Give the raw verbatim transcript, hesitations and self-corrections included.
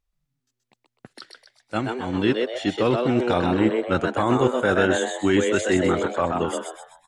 Damp on it, she told him calmly that a pound of feathers weighs the same as a pound of